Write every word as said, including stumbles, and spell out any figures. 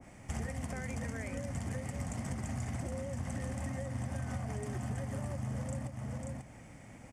seven thirty-three.